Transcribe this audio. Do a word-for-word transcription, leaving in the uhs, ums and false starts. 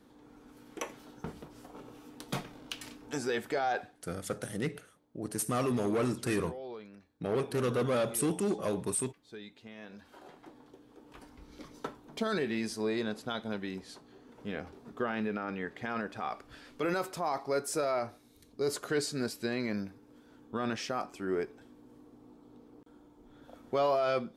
is they've got فتح عينيك وتسمع له موال طيرة. موال طيرة ده بقى بصوته أو بصوت so you can turn it easily and it's not going to be, you know, grinding on your countertop. But enough talk. Let's uh, let's christen this thing and run a shot through it. Well, uh,